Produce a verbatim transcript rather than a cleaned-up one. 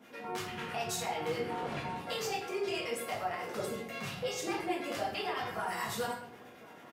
Egy sellő és egy tündér összebarátkozik, és megmentik a világ varázslat.